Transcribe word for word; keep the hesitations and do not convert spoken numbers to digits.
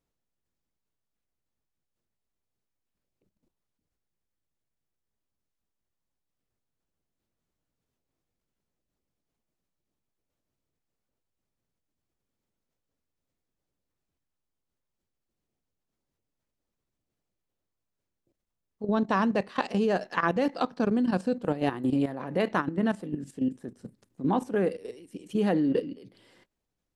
هو انت عندك حق، هي عادات اكتر منها فطره. يعني هي العادات عندنا في ال- في ال- في في- في مصر في- فيها